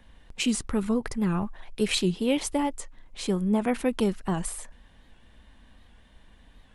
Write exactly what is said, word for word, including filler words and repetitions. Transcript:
She's provoked now. If she hears that, she'll never forgive us.